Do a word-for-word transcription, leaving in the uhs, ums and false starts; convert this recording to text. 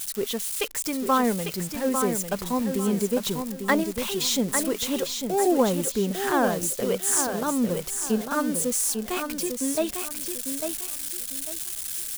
which a fixed environment imposes upon the individual, an impatience which had always been hers, though it slumbered in unsuspected lateness.